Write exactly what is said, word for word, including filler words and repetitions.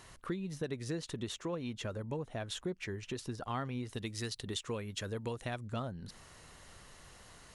Creeds that exist to destroy each other both have scriptures, just as armies that exist to destroy each other both have guns.